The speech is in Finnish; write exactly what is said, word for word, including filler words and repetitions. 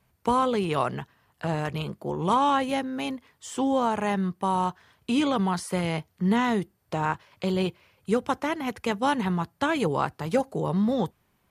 paljon ö, niin kuin laajemmin, suorempaa, ilmaisee, näyttää. Eli jopa tämän hetken vanhemmat tajuaa, että joku on muuttunut.